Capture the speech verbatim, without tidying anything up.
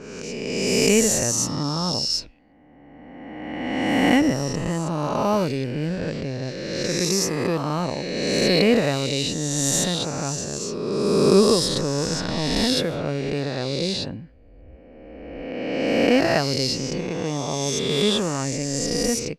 Validation. Visualizing